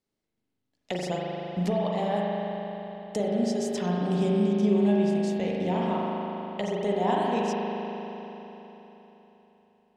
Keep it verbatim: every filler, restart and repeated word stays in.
Altså, hvor er dannelsestanken henne i de undervisningsfag, jeg har? Altså, den er der helt